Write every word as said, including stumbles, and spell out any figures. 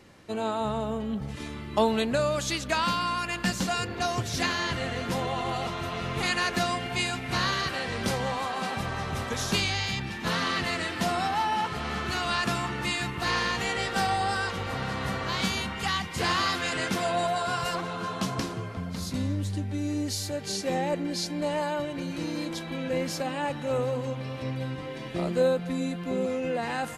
Only know she's gone and the sun don't shine anymore, and I don't feel fine anymore, 'cause she ain't mine anymore. No, I don't feel fine anymore. I ain't got time anymore. Seems to be such sadness now in each place I go. Other people laugh